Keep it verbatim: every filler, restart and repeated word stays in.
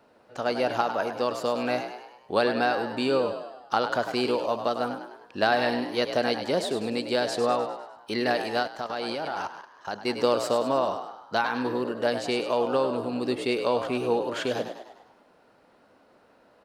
تغير هابا الدور صومنا والماء بيو الكثير أبدا لا يتنجس من نجاسه إلا إذا تغير هذه الدور صومه طعمه ردان شيء أو لونه مذوب شيء أو ريحه أو رشيح